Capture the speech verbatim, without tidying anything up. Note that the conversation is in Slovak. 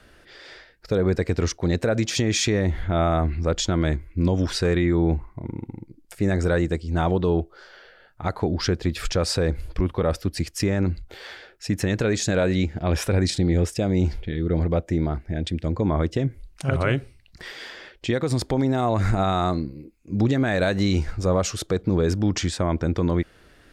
ktoré bude také trošku netradičnejšie a začíname novú sériu Finax radí takých návodov, ako ušetriť v čase prudko rastúcich cien. Síce netradičné rady, ale s tradičnými hostiami, čiže Jurom Hrbatým a Jančím Tonkom. Ahojte. Ahoj. Čiže ako som spomínal, budeme aj radi za vašu spätnú väzbu, či sa vám tento nový